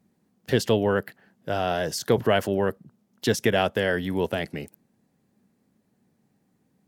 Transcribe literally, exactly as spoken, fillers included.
pistol work, uh, scoped rifle work, just get out there. You will thank me.